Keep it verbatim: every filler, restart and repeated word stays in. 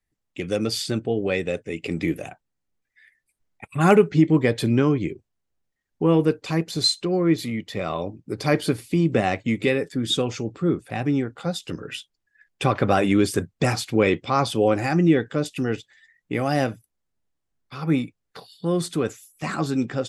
Give them a simple way that they can do that. How do people get to know you? Well, the types of stories you tell, the types of feedback, you get it through social proof. Having your customers talk about you is the best way possible. And having your customers, you know, I have probably close to a thousand customers